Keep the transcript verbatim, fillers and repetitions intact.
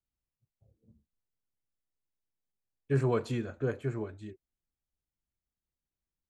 就是我记得，对，就是我记得。